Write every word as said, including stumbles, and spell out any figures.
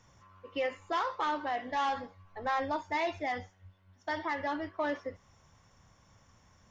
Became so far well known around Los Angeles despite having no recording success.